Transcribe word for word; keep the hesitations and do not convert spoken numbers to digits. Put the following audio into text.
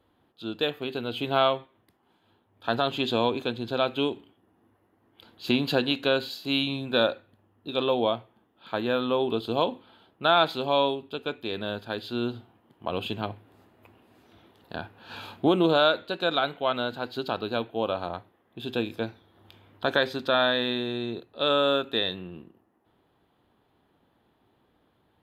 止电回程的讯号。弹上去的时候，一根清澈蜡烛形成一个新的一个漏啊，海燕漏的时候，那时候这个点呢才是马路信号啊。无论如何，这个难关呢，它迟早都要过的哈，就是这一个，大概是在二点